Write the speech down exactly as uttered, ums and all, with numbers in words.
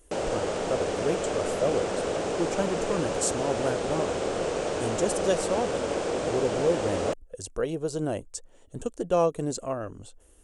I felt a great rough fellows who were trying to torment a small black dog, and just as I saw them, a little boy ran up, as brave as a knight, and took the dog in his arms,